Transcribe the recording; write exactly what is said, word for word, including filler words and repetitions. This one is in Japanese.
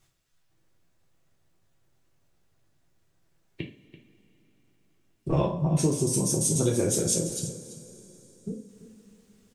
あ、あそうそうそうそうそう、それそれそれそれそれ。